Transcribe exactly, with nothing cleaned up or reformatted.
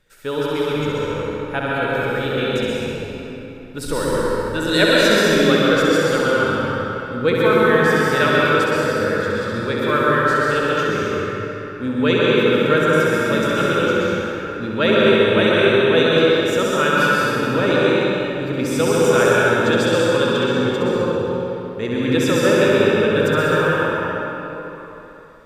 Fills me with joy. Habakkuk three eighteen. The story. Does it ever seem to you like Christmas is around? We wait for our parents to get out the Christmas decorations. We wait for our parents to set up the tree. We wait for the presents to be placed under the tree. We wait, wait, wait, wait. Sometimes when we wait, we can be so excited that we just don't want to do what we're told. Maybe we disobey.